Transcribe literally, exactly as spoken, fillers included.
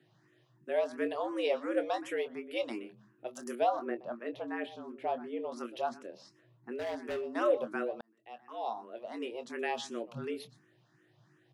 There has been only a rudimentary beginning of the development of international tribunals of justice, and there has been no development at all of any international police